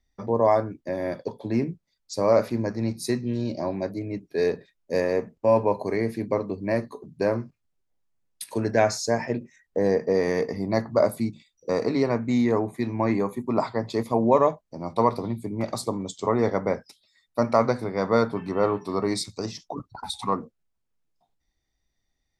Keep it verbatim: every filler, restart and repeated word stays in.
عبارة عن آه، إقليم، سواء في مدينة سيدني أو مدينة آه، آه، بابا كوريفي برضو هناك قدام. كل ده على الساحل. آه، آه، هناك بقى في آه، الينابيع وفي المية وفي كل حاجة انت شايفها ورا، يعني يعتبر ثمانين في المية أصلا من أستراليا غابات. فأنت عندك الغابات والجبال والتضاريس، هتعيش كل حاجة في أستراليا.